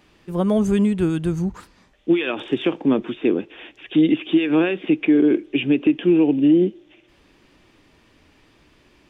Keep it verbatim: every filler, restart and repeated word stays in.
est vraiment venu de, de vous? Oui, alors c'est sûr qu'on m'a poussé, ouais. Ce qui, ce qui est vrai, c'est que je m'étais toujours dit,